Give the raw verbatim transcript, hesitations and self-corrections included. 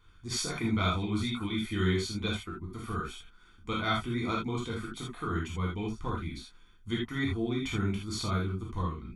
The second battle was equally furious and desperate with the first, but after the utmost efforts of courage by both parties, victory wholly turned to the side of the Parliament.